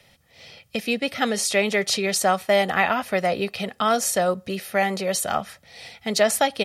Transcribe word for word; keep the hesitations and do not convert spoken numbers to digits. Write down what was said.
If you become a stranger to yourself, then I offer that you can also befriend yourself. And just like